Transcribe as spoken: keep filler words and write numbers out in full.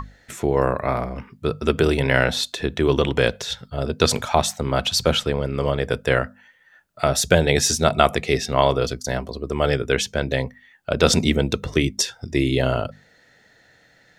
for uh, b- the billionaires to do a little bit uh, that doesn't cost them much, especially when the money that they're uh, spending, this is not, not the case in all of those examples, but the money that they're spending uh, doesn't even deplete the uh,